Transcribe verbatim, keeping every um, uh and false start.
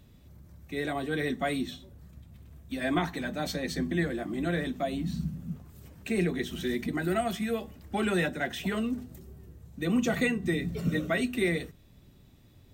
que es de las mayores del país, y además que la tasa de desempleo es de las menores del país, ¿qué es lo que sucede? Que Maldonado ha sido polo de atracción de mucha gente del país que